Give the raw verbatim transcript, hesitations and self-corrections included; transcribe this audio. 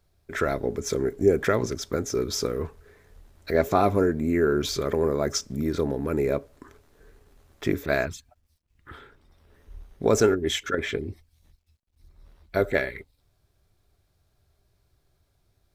travel, but some yeah, travel's expensive. So I got five hundred years, so I don't want to like use all my money up too fast. Wasn't a restriction. Okay.